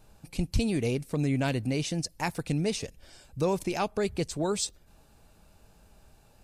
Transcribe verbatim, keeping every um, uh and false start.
continued aid from the United Nations African Mission, though if the outbreak gets worse,